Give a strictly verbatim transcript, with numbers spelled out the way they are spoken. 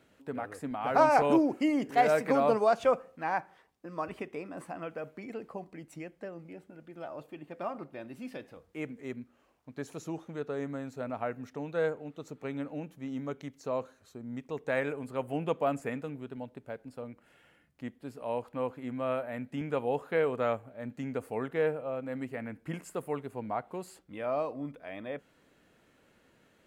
Der maximal ah, und so. Uh, hi, dreißig ja, Sekunden genau. war es schon. Nein, manche Themen sind halt ein bisschen komplizierter und müssen ein bisschen ausführlicher behandelt werden. Das ist halt so. Eben, eben. Und das versuchen wir da immer in so einer halben Stunde unterzubringen. Und wie immer gibt es auch so im Mittelteil unserer wunderbaren Sendung, würde Monty Python sagen, gibt es auch noch immer ein Ding der Woche oder ein Ding der Folge, äh, nämlich einen Pilz der Folge von Markus. Ja, und eine